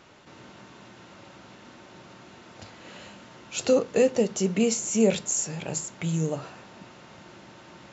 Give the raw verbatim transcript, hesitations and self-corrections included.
что это тебе сердце разбила